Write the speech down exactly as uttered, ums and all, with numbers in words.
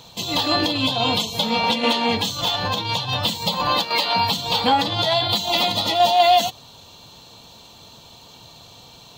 दुनिया